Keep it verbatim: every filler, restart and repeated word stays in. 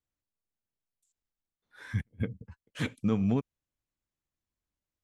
No mundo